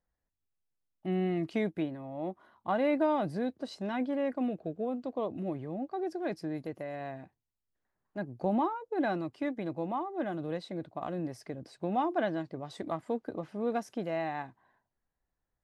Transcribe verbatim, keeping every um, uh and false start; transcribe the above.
うん、キューピーの、あれがずっと品切れがもうここのところ、もうよんかげつぐらい続いてて、なんかごま油の、キューピーのごま油のドレッシングとかあるんですけど、私ごま油じゃなくて和食、和風、和風が好きで、